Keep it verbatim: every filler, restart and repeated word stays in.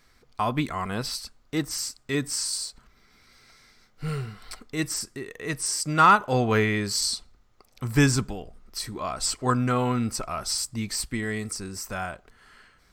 I'll be honest. It's it's it's it's not always visible to us or known to us, the experiences that